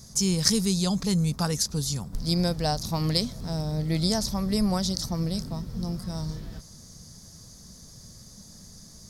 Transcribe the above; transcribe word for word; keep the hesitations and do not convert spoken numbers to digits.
été réveillée en pleine nuit par l'explosion. L'immeuble a tremblé, euh, le lit a tremblé, moi j'ai tremblé, quoi. Donc, euh...